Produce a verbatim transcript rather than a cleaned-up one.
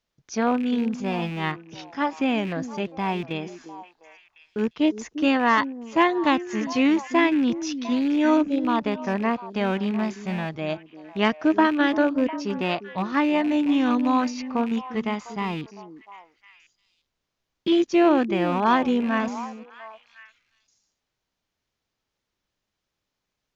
町民税が非課税の世帯です。受付はさんがつじゅうさんにち金曜日までとなっておりますので、役場窓口でお早めにお申し込みください。以上で終わります。